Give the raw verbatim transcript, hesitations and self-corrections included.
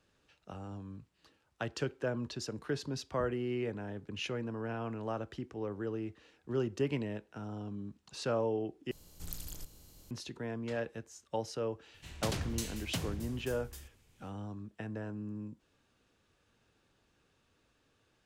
Um, I took them to some Christmas party, and I've been showing them around, and a lot of people are really, really digging it. Um, so if Instagram yet, it's also alchemy underscore ninja. Um, and then